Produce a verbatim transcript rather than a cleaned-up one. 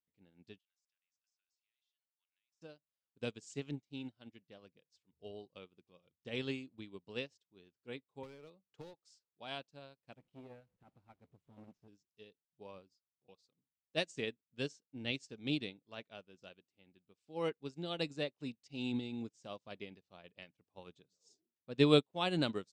American Indigenous Studies Association, or NAISA, with over seventeen hundred delegates from all over the globe. Daily, we were blessed with great kōrero, talks, waiata, karakia, kapahaka performances. It was awesome. That said, this NAISA meeting, like others I've attended before it, was not exactly teeming with self-identified anthropologists. But there were quite a number of